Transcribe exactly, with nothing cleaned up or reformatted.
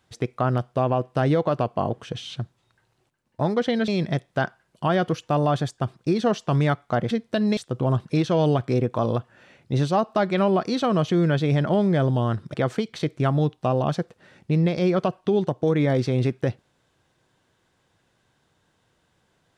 kannattaa välttää joka tapauksessa. Onko siinä niin, että ajatus tällaisesta isosta miakkarista sitten niistä tuolla isolla kirkolla, niin se saattaakin olla isona syynä siihen ongelmaan, ja fiksit ja muut tällaiset, niin ne ei ota tulta purjeisiin sitten